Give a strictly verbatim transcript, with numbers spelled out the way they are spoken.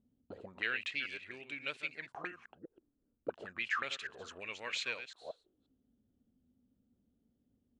I can guarantee that he will do nothing imprudent, but can be trusted as one of ourselves.